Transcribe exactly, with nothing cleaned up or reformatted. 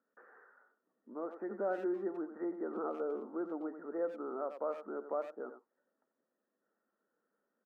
Но всегда людям интриги надо выдумать вредную, опасную партию.